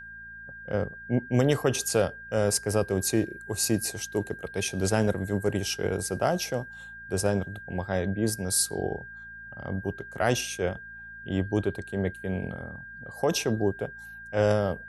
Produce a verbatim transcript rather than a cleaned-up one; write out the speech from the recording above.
Мені хочеться сказати оці, усі ці штуки про те, що дизайнер вирішує задачу, дизайнер допомагає бізнесу бути краще і бути таким, як він хоче бути.